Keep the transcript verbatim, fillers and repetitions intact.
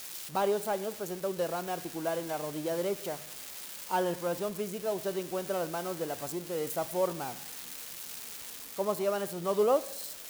varios años presenta un derrame articular en la rodilla derecha. A la exploración física usted encuentra las manos de la paciente de esta forma. ¿Cómo se llaman esos nódulos?